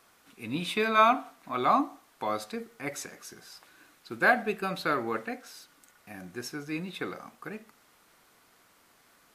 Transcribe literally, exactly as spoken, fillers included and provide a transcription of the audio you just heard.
initial arm along positive x-axis. So that becomes our vertex, and this is the initial arm, correct?